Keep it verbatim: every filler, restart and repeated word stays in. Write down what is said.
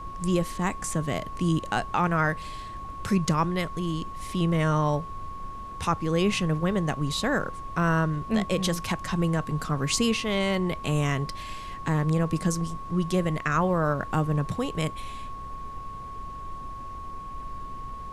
the effects of it, the uh, on our predominantly female population of women that we serve. Um, mm-hmm. It just kept coming up in conversation, and um, you know, because we, we give an hour of an appointment,